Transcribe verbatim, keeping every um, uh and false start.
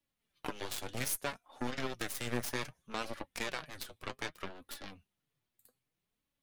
Como solista, Julio decide ser más rockera en su propia producción.